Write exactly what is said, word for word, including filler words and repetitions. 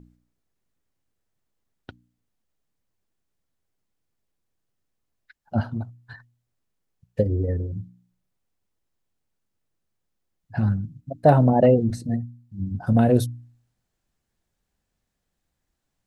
सही है। हाँ, मतलब हमारे उसमें हमारे उस